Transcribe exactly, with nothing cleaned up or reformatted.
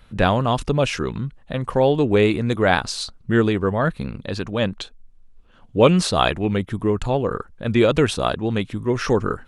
down off the mushroom and crawled away in the grass, merely remarking as it went, "One side will make you grow taller, and the other side will make you grow shorter."